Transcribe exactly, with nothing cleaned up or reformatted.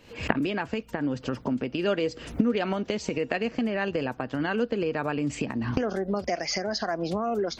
También afecta a nuestros competidores. Nuria Montes, secretaria general de la patronal hotelera valenciana. Los ritmos de reservas ahora mismo los